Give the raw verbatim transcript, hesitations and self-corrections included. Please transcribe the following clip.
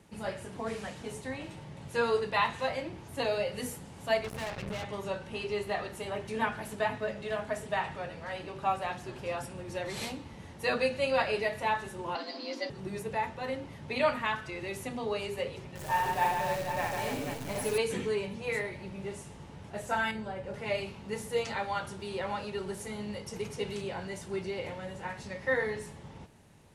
like supporting like history. So the back button, so this slide just have examples of pages that would say like, do not press the back button, do not press the back button, right? You'll cause absolute chaos and lose everything. So a big thing about Ajax apps is a lot of them use it to lose the back button, but you don't have to. There's simple ways that you can just add a back button back in. And so basically in here, you can just assign like, okay, this thing I want to be, I want you to listen to the activity on this widget, and when this action occurs,